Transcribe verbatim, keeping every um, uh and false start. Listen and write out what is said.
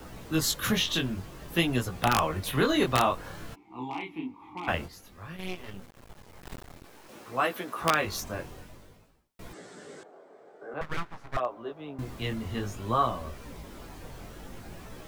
this Christian thing is about. It's really about a life in Christ, right? And life in Christ, that that is about living in His love.